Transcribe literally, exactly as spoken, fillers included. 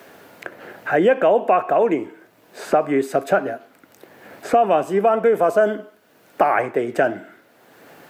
係一九八九年十月十七日，三藩市灣區發生大地震，